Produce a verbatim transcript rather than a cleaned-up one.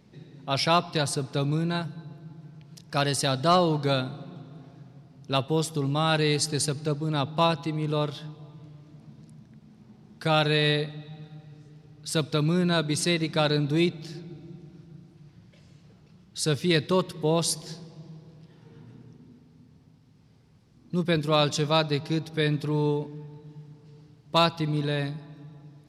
a șaptea săptămână, care se adaugă la postul mare, este săptămâna patimilor, care săptămână Biserica a rânduit să fie tot post, nu pentru altceva decât pentru patimile